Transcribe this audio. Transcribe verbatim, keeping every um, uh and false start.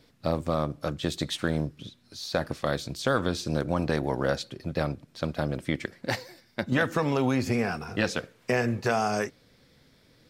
of, um, of just extreme sacrifice and service, and that one day we'll rest down sometime in the future. You're from Louisiana. Yes, sir. And uh,